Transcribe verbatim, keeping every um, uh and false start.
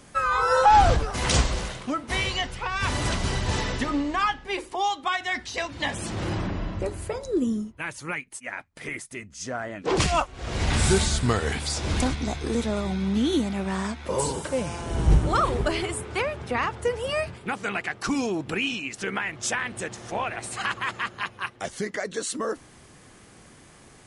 We're being attacked! Do not be fooled by their cuteness! They're friendly. That's right, ya pasted giant. Oh. The Smurfs. Don't let little old me interrupt. Oh. Whoa, is there a draft in here? Nothing like a cool breeze through my enchanted forest. I think I just smurfed.